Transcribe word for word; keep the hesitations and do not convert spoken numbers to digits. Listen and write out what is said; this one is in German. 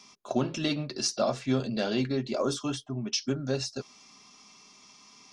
Grundlegend ist dafür in der Regel die Ausrüstung mit Schwimmweste